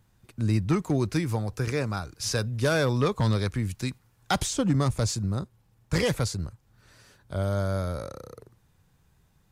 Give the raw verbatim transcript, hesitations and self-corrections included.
les deux côtés vont très mal. Cette guerre-là, qu'on aurait pu éviter absolument facilement, très facilement, euh,